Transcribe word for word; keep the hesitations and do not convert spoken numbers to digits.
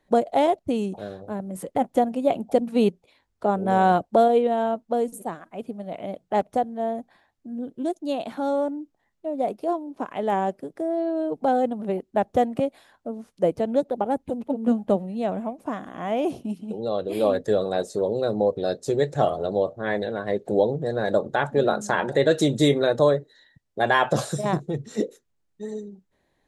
Bơi ếch thì À, à, mình sẽ đạp chân cái dạng chân vịt. Còn đúng rồi. à, bơi à, bơi sải thì mình lại đạp chân à, lướt nhẹ hơn. Như vậy chứ không phải là cứ cứ bơi là mình phải đạp chân cái ừ, để cho nước nó bắn ra tung tung tung tung như nhiều, không phải. Đúng rồi, đúng rồi, thường là xuống là một là chưa biết thở là một, hai nữa là hay cuống, thế là động tác cứ loạn xạ, Ừ. thế nó chìm chìm là thôi, là đạp thôi. Dạ.